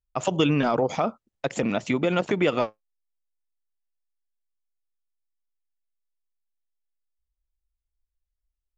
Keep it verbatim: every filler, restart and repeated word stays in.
افضل اني اروحها اكثر من اثيوبيا، لان اثيوبيا غ...